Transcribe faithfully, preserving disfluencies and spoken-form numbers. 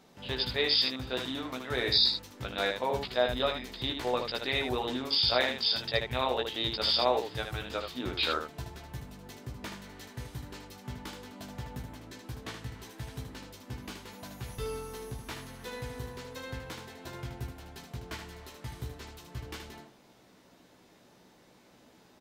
His facing the human race, and I hope that young people of today will use science and technology to solve them in the future.